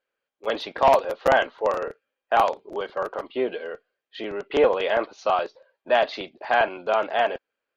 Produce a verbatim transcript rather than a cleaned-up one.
When she called a friend for help with her computer, she repeatedly emphasized that she hadn't done anything.